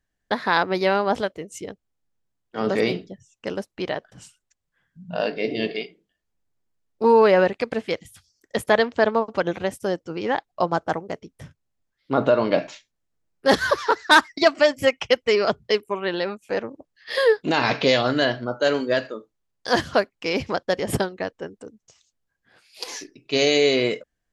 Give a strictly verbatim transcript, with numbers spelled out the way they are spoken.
Ajá, me llama más la atención Ok, los ninjas que los piratas. ok, ok. Uy, a ver, ¿qué prefieres? ¿Estar enfermo por el resto de tu vida o matar un gatito? Matar a un gato. Yo pensé que te ibas a ir por el enfermo. Nah, ¿qué onda? Matar a un gato. Ok, matarías a un gato entonces. Sí, ¿qué?